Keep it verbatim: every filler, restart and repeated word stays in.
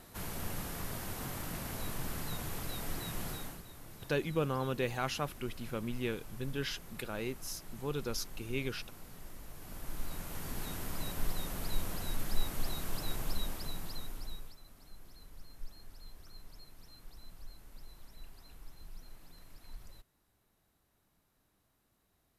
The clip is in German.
Nach der Übernahme der Herrschaft durch die Familie Windisch-Graetz wurde das Gehege St